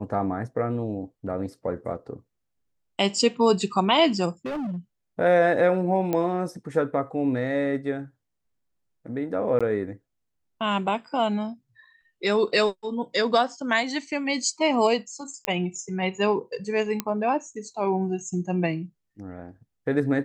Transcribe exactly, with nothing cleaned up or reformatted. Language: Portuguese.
contar mais pra não dar um spoiler pra tu. É tipo de comédia o filme? É, é um romance puxado pra comédia. É bem da hora ele. Ah, bacana. Eu, eu, eu gosto mais de filme de terror e de suspense, mas eu de vez em quando eu assisto alguns assim também. É. Felizmente